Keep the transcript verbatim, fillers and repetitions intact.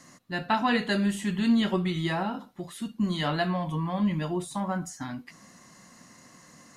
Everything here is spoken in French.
La parole est à Monsieur Denys Robiliard, pour soutenir l'amendement numéro cent vingt-cinq.